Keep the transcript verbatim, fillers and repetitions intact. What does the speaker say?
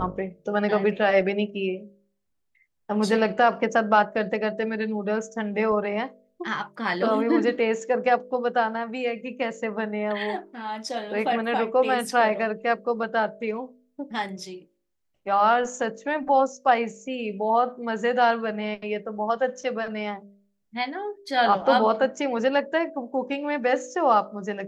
वहां पे, तो मैंने कभी अरे ट्राई भी नहीं किए। अब मुझे अच्छा, लगता है आपके साथ बात करते करते मेरे नूडल्स ठंडे हो रहे हैं। आप खा तो लो। अभी मुझे टेस्ट करके आपको बताना भी है कि कैसे बने हैं वो। हाँ तो चलो, एक मिनट फटफट रुको, मैं टेस्ट ट्राई करो। करके आपको बताती हूँ। हाँ जी। यार सच में बहुत स्पाइसी, बहुत मजेदार बने हैं, ये तो बहुत अच्छे बने हैं। है ना। चलो आप तो अब। बहुत अच्छी, मुझे लगता है कुकिंग में बेस्ट हो आप, मुझे लगता है।